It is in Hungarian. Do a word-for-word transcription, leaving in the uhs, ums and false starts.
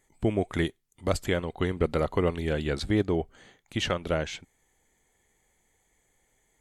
Pumukli, Bastiano Coimbra de la Coronia y Esvedo, Kis András,